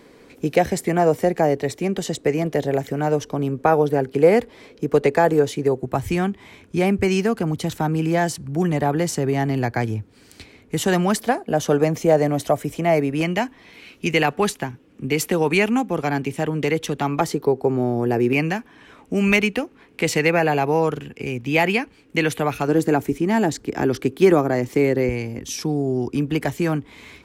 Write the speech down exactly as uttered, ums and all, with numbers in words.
y que ha gestionado cerca de trescientos expedientes relacionados con impagos de alquiler, hipotecarios y de ocupación, y ha impedido que muchas familias vulnerables se vean en la calle. Eso demuestra la solvencia de nuestra oficina de vivienda y de la apuesta de este Gobierno por garantizar un derecho tan básico como la vivienda, un mérito que se debe a la labor eh, diaria de los trabajadores de la oficina, a, las que, a los que quiero agradecer eh, su implicación